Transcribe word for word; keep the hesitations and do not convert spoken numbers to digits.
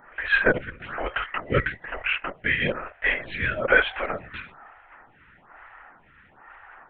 Serving food to what seems to be an Asian restaurant.